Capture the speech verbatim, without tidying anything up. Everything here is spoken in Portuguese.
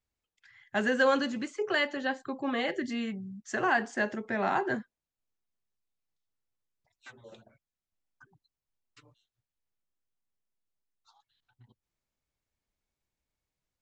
Às vezes eu ando de bicicleta, eu já fico com medo de, sei lá, de ser atropelada.